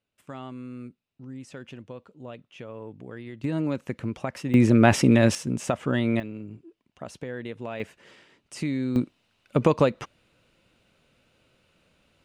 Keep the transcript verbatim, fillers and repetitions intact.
from research in a book like Job, where you're dealing with the complexities and messiness and suffering and prosperity of life, to a book like